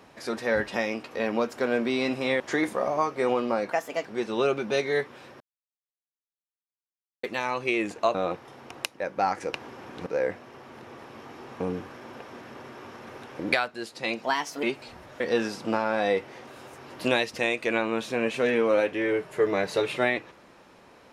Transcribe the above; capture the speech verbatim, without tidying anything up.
Exoterra tank, and what's going to be in here? Tree frog, and when my crested gecko gets a little bit bigger. Right now he is up uh, that box up there. Um, got this tank last week. It is my it's a nice tank, and I'm just going to show you what I do for my substrate.